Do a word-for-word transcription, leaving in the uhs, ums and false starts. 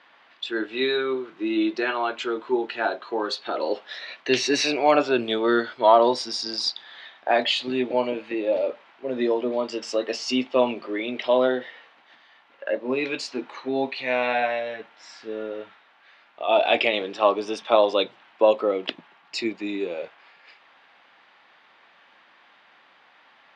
to review the Danelectro Cool Cat Chorus pedal. This isn't one of the newer models. This is actually one of the uh, one of the older ones. It's like a seafoam green color. I believe it's the Cool Cat. Uh, I can't even tell because this pedal is like velcroed to the. Uh,